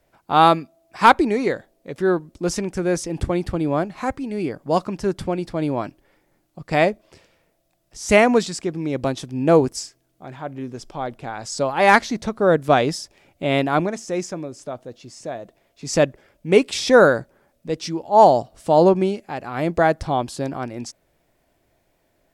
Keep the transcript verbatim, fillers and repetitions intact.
Um, Happy New Year. If you're listening to this in twenty twenty-one, Happy New Year. Welcome to twenty twenty-one. Okay? Sam was just giving me a bunch of notes on how to do this podcast. So I actually took her advice, and I'm going to say some of the stuff that she said. She said, make sure that you all follow me at I am Brad Thompson on Instagram.